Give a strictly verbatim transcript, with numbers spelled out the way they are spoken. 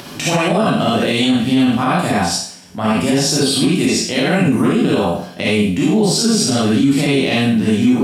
twenty-one of the A M P M podcast. My guest this week is Aaron Greenville, a dual citizen of the U K and the U S